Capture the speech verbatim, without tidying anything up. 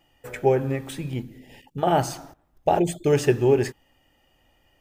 futebol ele não ia conseguir. Mas, para os torcedores